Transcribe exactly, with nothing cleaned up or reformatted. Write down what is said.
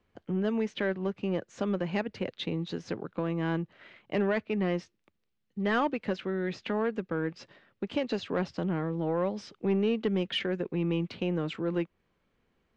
And then we started looking at some of the habitat changes that were going on and recognized now, because we restored the birds, we can't just rest on our laurels. We need to make sure that we maintain those really